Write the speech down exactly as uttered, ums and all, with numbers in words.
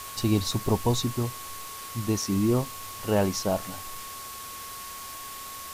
seguir su propósito, decidió realizarla.